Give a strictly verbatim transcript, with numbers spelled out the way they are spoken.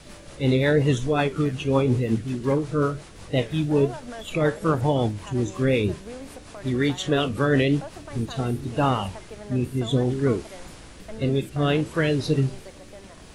and ere his wife would join him, he wrote her that he would start for home to his grave. He reached Mount Vernon in time to die beneath his own roof, and with kind friends at his